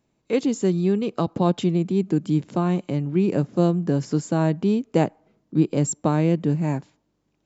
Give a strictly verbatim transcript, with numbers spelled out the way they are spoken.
it is a unique opportunity to define and reaffirm the society that we aspire to have